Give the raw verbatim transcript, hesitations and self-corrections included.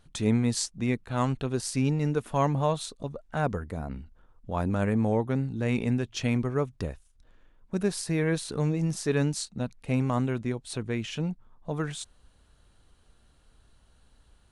Tim is the account of a scene in the farmhouse of Abergann, while Mary Morgan lay in the chamber of death, with a series of incidents that came under the observation of her